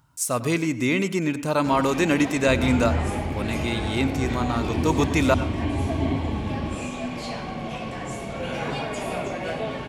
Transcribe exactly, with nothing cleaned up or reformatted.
ಸಭೆಲಿ ದೇಣಿಗೆ ನಿರ್ಧಾರ ಮಾಡೋದೇ ನಡೀತಿದೆ ಆಗ್ಲಿಂದ. ಕೊನೆಗೆ ಏನ್ ತೀರ್ಮಾನ ಆಗುತ್ತೋ ಗೊತ್ತಿಲ್ಲ.